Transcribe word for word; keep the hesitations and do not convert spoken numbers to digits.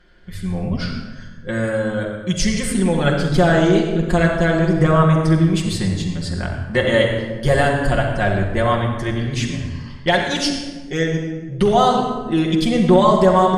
bir film olmuş. Ee, üçüncü film olarak hikayeyi ve karakterleri devam ettirebilmiş mi senin için mesela? De, e, gelen karakterleri devam ettirebilmiş mi? Yani üç e, doğal, e, ikinin doğal devamı